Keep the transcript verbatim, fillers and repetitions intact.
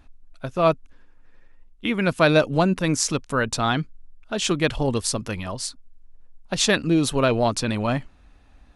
I thought, even if I let one thing slip for a time, I shall get hold of something else. I shan't lose what I want anyway.